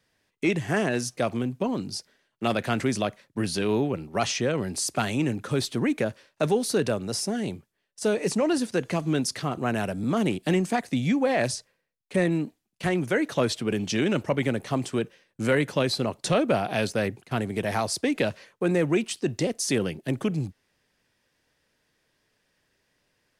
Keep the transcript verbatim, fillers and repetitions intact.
It has government bonds. And other countries like Brazil and Russia and Spain and Costa Rica have also done the same. So it's not as if that governments can't run out of money. And in fact, the U S can came very close to it in June and probably going to come to it very close in October, as they can't even get a House Speaker, when they reached the debt ceiling and couldn't